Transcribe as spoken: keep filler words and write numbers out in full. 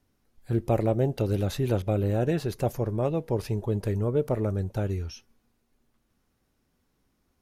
El Parlamento de las Islas Baleares está formado por cincuenta y nueve parlamentarios.